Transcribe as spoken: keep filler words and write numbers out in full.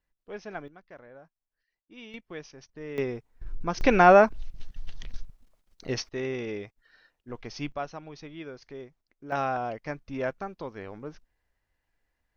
pues en la misma carrera. Y pues este, más que nada, este, lo que sí pasa muy seguido es que la cantidad tanto de hombres